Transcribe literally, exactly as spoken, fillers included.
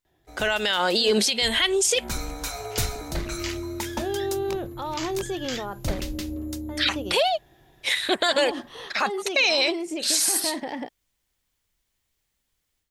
그러면 이 음식은 한식? 음, 어 한식인 것 같아. 한식이. 같아? 한식, 한식.